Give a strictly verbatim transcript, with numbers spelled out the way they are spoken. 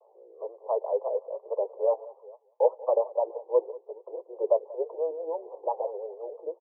wenn im Zeitalter ist, erst mit Erklärung. Oft war das dann nur im Blinken Debattiergremium, lange jugendlich.